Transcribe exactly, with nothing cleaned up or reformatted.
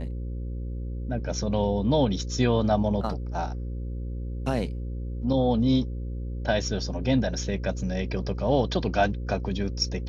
なんかその脳に必要なものとか、はい。脳に対するその現代の生活の影響とかをちょっとが学術的